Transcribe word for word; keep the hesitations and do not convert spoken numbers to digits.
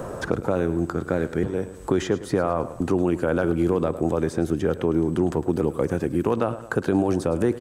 Încărcare, încărcare pe ele, cu excepția drumului care leagă Ghiroda, cumva de sensul giratoriu, drum făcut de localitatea Ghiroda, către Moșnița Veche.